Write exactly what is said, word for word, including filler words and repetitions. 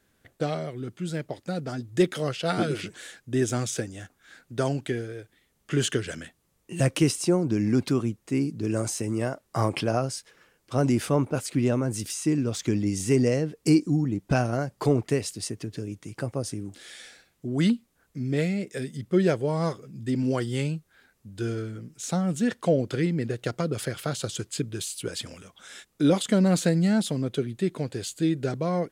facteur le plus important dans le décrochage oui. des enseignants. Donc, euh, plus que jamais. La question de l'autorité de l'enseignant en classe prend des formes particulièrement difficiles lorsque les élèves et ou les parents contestent cette autorité. Qu'en pensez-vous? Oui, mais euh, il peut y avoir des moyens de, sans dire contrer, mais d'être capable de faire face à ce type de situation-là. Lorsqu'un enseignant, son autorité est contestée, d'abord,